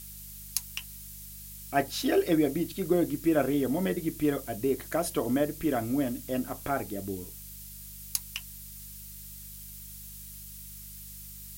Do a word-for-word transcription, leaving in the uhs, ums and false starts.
achiel ewi abich kigoyo gi piero ariyo momed gi piero adek kasto omed piero ang'wen en apar gi aboro.